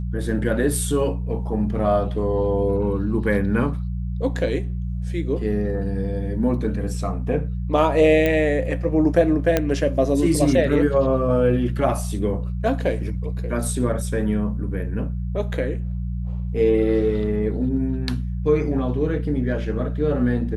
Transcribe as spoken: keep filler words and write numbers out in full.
Per esempio, adesso ho comprato Lupin, Ok, figo. che è molto interessante. Ma è, è proprio Lupin Lupin, cioè basato Sì, sulla sì, serie? proprio il classico, Ok, diciamo, ok, il classico Arsenio Lupin. ok. E un- poi un autore che mi piace particolarmente